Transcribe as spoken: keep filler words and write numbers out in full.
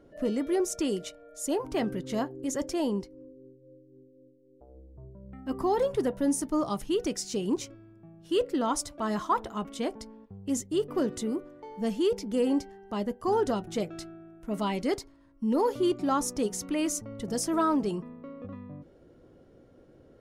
Equilibrium stage, same temperature is attained. According to the principle of heat exchange, heat lost by a hot object is equal to the heat gained by the cold object, provided no heat loss takes place to the surrounding.